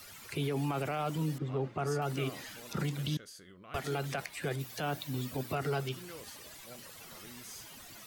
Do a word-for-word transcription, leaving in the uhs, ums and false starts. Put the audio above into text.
che io m'agrado, nus vau parlar de rugby, parlar d'actualitat, nus vau parlar de